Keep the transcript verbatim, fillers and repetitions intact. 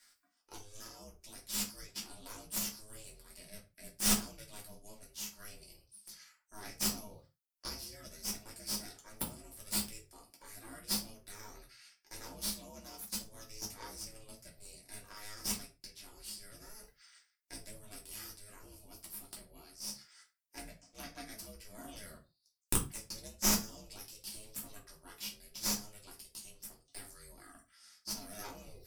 a loud, like, screech, a loud scream, like, it, it sounded like a woman screaming. Alright, so, I hear this, and like I said, I'm going over the speed bump. I had already slowed down, and I was slow enough to where these guys even looked at me, and I asked, like, did y'all hear that? And they were like, yeah, dude, I don't know what the fuck it was. And it, like, like I told you earlier, it didn't sound like it came from a direction, it just sounded like it came from everywhere. So that one